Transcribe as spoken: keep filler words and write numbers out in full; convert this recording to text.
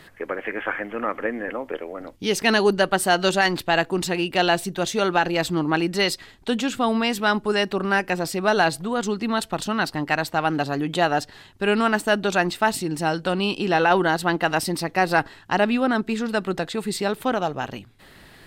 que parece que esa gente no aprende, ¿no? Però bueno. I és que han hagut de passar dos anys per aconseguir que la situació al barri es normalitzés. Tot just fa un mes van poder tornar a casa seva les dues últimes persones que encara estaven desallotjades, però no han estat dos anys fàcils. El Toni i la Laura es van quedar sense casa. Ara viuen en pisos de protecció oficial fora del barri.